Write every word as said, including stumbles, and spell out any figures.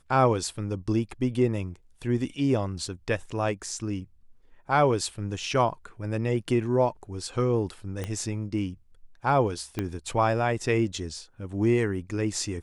Hours from the bleak beginning, through the eons of death-like sleep. Hours from the shock when the naked rock was hurled from the hissing deep. Hours through the twilight ages of weary glacier